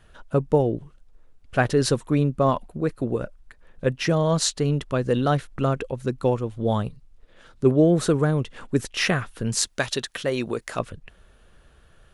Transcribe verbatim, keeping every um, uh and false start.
a bowl, platters of green bark wickerwork, a jar stained by the lifeblood of the god of wine. The walls around with chaff and spattered clay were covered.